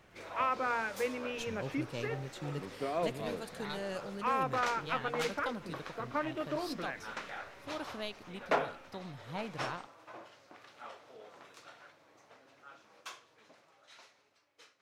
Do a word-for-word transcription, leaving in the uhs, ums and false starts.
Aber wenn ich mich in een schip zet, natuurlijk lekker wat kunnen ondernemen. Aber, ja, maar dat kan natuurlijk op dan kan je er rond blijven. Vorige week liep Tom Heidra